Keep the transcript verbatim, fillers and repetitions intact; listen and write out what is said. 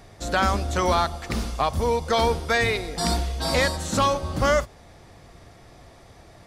Down to Acapulco Bay, it's so perfect.